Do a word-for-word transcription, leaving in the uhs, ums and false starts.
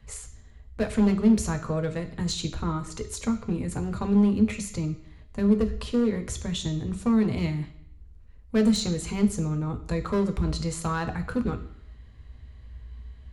But from the glimpse I caught of it as she passed, it struck me as uncommonly interesting, though with a peculiar expression and foreign air. Whether she was handsome or not, though called upon to decide, I could not